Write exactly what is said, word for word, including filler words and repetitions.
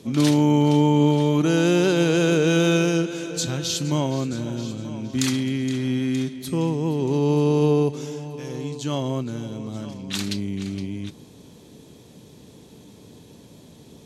نور چشمان من بی تو ای جان من